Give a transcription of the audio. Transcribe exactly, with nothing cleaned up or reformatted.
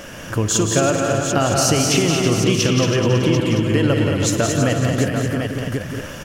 Col suo kart ha seicentodiciannove voti in più della pista Matt Gray.